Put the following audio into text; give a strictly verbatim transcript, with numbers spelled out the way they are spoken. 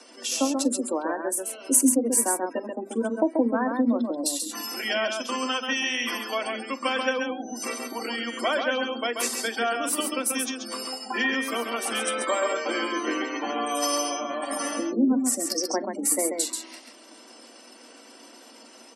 Shorts e toalhas e se interessava pela cultura popular do Nordeste. Riacho do navio, corre pro Pajeú, o rio Pajeú vai despejar o São Francisco, e o São Francisco vai ter. Em mil novecentos e quarenta e sete,